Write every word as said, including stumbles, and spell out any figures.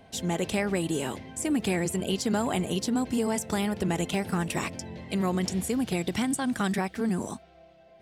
Medicare Radio. SumaCare is an H M O and H M O P O S plan with the Medicare contract. Enrollment in SumaCare depends on contract renewal.